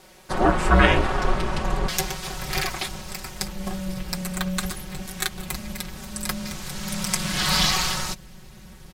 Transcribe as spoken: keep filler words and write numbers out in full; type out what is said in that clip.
Works for me.